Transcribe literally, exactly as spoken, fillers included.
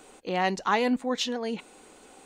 And I unfortunately